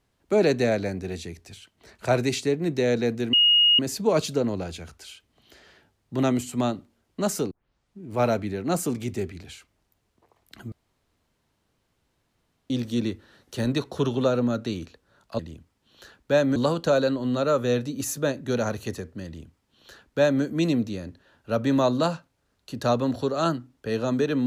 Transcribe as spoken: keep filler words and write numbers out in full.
Böyle değerlendirecektir. Kardeşlerini değerlendirmesi bu açıdan olacaktır. Buna Müslüman nasıl varabilir, nasıl gidebilir? İlgili kendi kurgularıma değil, ben Allah-u Teala'nın onlara verdiği isme göre hareket etmeliyim. Ben müminim diyen Rabbim Allah, kitabım Kur'an, peygamberim